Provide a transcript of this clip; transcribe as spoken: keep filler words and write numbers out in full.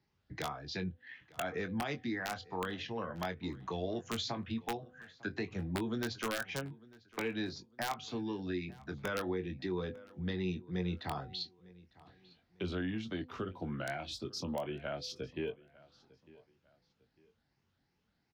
guys. And uh, it might be aspirational, or it might be a goal for some people that they can move in this direction, but it is absolutely the better way to do it many, many times. Is there usually a critical mass that somebody has to hit?